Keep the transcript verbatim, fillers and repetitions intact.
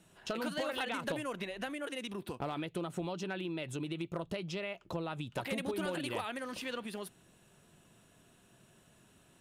C'hanno un cuore legato. Dammi un ordine, dammi un ordine di brutto. Allora, metto una fumogena lì in mezzo, mi devi proteggere con la vita. Ok, tu ne butto un'altra di qua, almeno non ci vedono più, siamo...